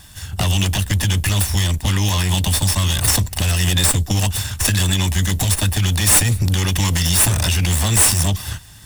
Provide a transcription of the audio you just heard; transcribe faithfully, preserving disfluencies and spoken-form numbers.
avant de percuter de plein fouet un poids lourd arrivant en sens inverse. À l'arrivée des secours, ces derniers n'ont pu que constater le décès de l'automobiliste âgé de vingt-six ans